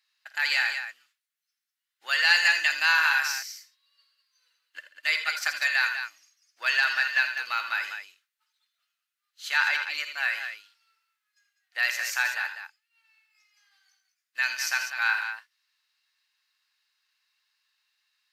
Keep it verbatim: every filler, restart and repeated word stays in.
At ayan, wala lang nangahas na ipagsanggalang, wala man lang dumamay. Siya ay pinitay dahil sa sala ng sangka